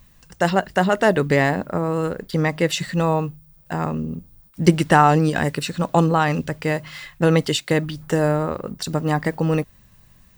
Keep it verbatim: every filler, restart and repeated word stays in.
v tahle, v tahleté době, tím, jak je všechno um, digitální a jak je všechno online, tak je velmi těžké být uh, třeba v nějaké komunikaci